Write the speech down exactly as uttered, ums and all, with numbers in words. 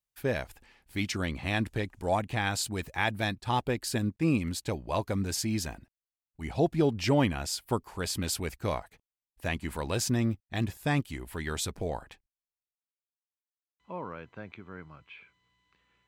Fifth, featuring hand-picked broadcasts with Advent topics and themes to welcome the season. We hope you'll join us for Christmas with Cook. Thank you for listening, and thank you for your support. All right, thank you very much.